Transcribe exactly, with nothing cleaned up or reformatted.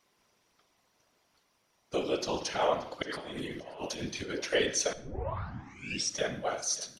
The little town quickly evolved into a trade center, east and west.